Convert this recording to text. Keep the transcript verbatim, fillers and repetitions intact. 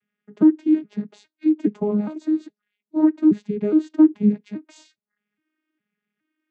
Tortilla chips, eight to twelve ounces, or Tostitos tortilla chips.